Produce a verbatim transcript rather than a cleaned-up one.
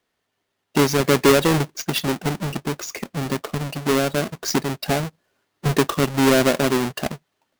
Der Salgadero liegt zwischen den unten Gebirgsketten der Cordillera Occidental und der Cordillera Oriental.